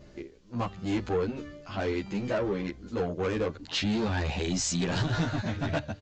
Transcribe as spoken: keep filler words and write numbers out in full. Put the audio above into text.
墨爾本係點解會路過呢度？主要係喜事啦。